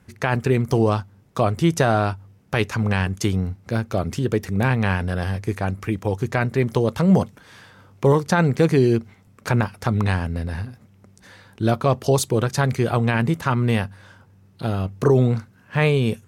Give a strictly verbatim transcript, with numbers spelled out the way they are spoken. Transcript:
การเตรียมตัวก่อนที่จะไปทำงานจริงก็ก่อนที่จะไปถึงหน้างานนะฮะคือการ pre-pro คือการเตรียมตัวทั้งหมด production ก็คือขณะทำงานนะฮะแล้วก็ post production คือเอางานที่ทำเนี่ยปรุงให้